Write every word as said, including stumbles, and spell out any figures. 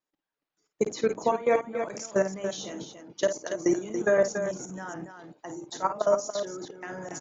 It required no explanation, just as the universe needs none, as it travels through the endless